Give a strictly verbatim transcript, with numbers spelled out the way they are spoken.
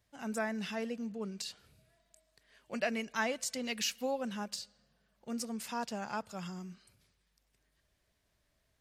an seinen heiligen Bund und an den Eid, den er geschworen hat, unserem Vater Abraham.